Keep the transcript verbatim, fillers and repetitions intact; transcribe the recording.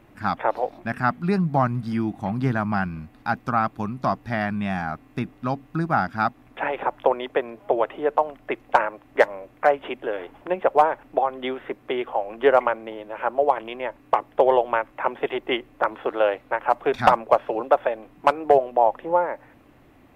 ครับครับผมนะครับเรื่องบอนด์ยิลด์ของเยอรมันอัตราผลตอบแทนเนี่ยติดลบหรือเปล่าครับใช่ครับตัวนี้เป็นตัวที่จะต้องติดตามอย่างใกล้ชิดเลยเนื่องจากว่าบอนด์ยิลด์สิบปีของเยอรมนีนะครับเมื่อวานนี้เนี่ยปรับตัวลงมาทำสถิติต่ำสุดเลยนะครับคือต่ำกว่า ศูนย์เปอร์เซ็นต์ มันบ่งบอกที่ว่า